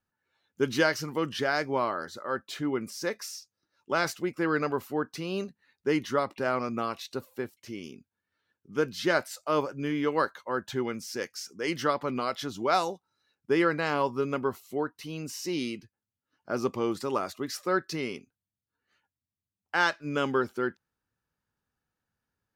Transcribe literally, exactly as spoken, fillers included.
The Jacksonville Jaguars are two and six. Last week they were number fourteen. They dropped down a notch to fifteen. The Jets of New York are two and six. They drop a notch as well. They are now the number fourteen seed as opposed to last week's thirteen. At number thirteen.